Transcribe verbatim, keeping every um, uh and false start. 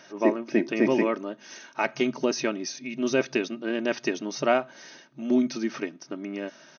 valem, sim, sim, têm sim, valor, sim. Não é? Há quem colecione isso. E nos N F Ts, N F Ts não será muito diferente, na minha,